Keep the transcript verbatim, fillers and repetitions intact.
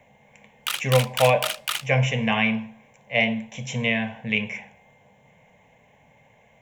Jurong Port, Junction nine, and Kitchener Link.